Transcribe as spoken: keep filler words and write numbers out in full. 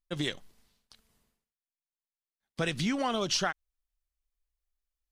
of you. But if you want to attract